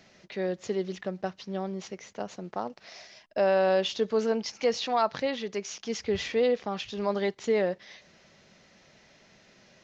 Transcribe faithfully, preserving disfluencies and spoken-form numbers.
Donc, euh, tu sais, les villes comme Perpignan, Nice, et cetera, ça me parle. Euh, je te poserai une petite question après, je vais t'expliquer ce que je fais. Enfin, je te demanderai, tu sais, euh,